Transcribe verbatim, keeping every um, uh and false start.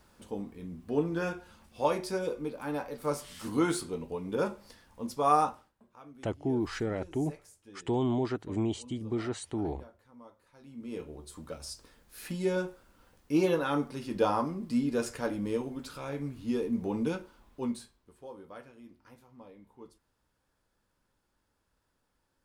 In Bunde, heute mit einer etwas größeren Runde. Und zwar haben wir такую широту, что он может вместить божество. Zu Gast. Vier ehrenamtliche Damen, die das Calimero betreiben hier in Bunde. Und bevor wir weiterreden, einfach mal eben kurz